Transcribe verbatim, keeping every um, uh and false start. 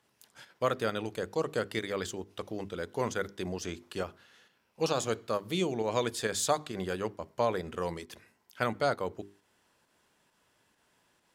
Vartiainen lukee korkeakirjallisuutta, kuuntelee konserttimusiikkia, osaa soittaa viulua, hallitsee sakin ja jopa palindromit. Hän on pääkaupunki